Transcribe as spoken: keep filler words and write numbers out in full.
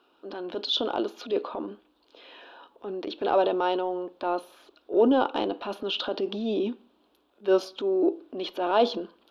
Und dann wird es schon alles zu dir kommen. Und ich bin aber der Meinung, dass ohne eine passende Strategie wirst du nichts erreichen.